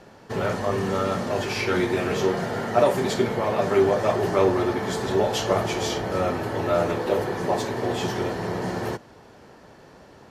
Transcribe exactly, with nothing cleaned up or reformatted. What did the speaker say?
And uh, I'll just show you the end result. I don't think it's going to come out that very well, that well really, because there's a lot of scratches um, on there, and I don't think the plastic polish is going to